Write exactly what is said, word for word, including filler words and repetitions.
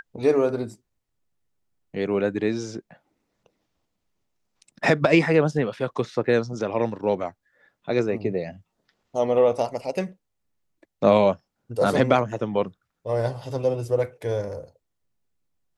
غير ولاد رزق. غير ولاد رزق. احب اي حاجه مثلا يبقى فيها قصه كده، مثلا زي الهرم الرابع، حاجه زي مم. كده يعني. ها مرة بتاع احمد حاتم. اه انت انا بحب اصلا. احمد حاتم برضه. اه يعني احمد حاتم ده بالنسبه لك آه،